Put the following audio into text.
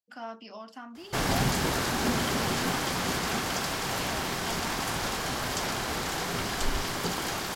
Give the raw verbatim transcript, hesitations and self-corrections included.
bir ortam değil de